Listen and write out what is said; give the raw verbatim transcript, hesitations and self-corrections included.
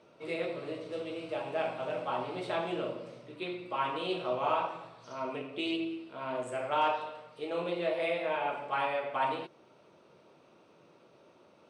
प्रदेश जमीनी के अंदर अगर पानी में शामिल हो, क्योंकि पानी, हवा, मिट्टी, ज़र्रात, इनों में जो है पानी